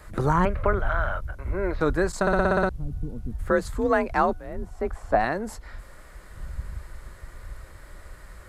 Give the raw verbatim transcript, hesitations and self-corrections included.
Blind for Love. Mm-hmm. So this uh, first full-length album, Sixth Sense.